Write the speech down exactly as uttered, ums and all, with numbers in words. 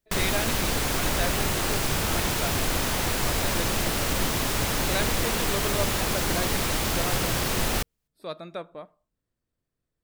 చేయడానికి climate change global warming అంతా so అతను తప్ప